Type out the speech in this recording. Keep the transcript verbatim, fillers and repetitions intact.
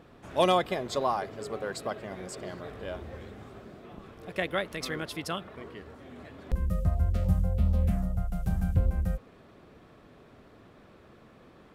Oh, no, I can't. July is what they're expecting on this camera, yeah. Okay, great. Thanks very much for your time. Thank you.